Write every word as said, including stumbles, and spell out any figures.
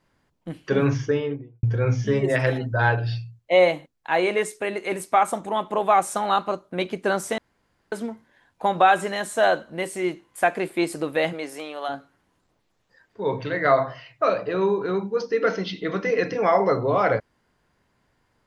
Transcendem, transcendem a Isso. realidade. É. Aí eles, pra ele- eles passam por uma aprovação lá para meio que transcender mesmo, com base nessa, nesse sacrifício do vermezinho lá. Pô, que legal. Ó, Eu, eu gostei bastante. Eu vou ter, eu tenho aula agora.